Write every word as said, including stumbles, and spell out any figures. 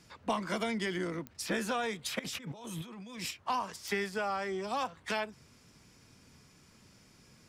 Bankadan geliyorum. Sezai çeki bozdurmuş. Ah Sezai, ah kar...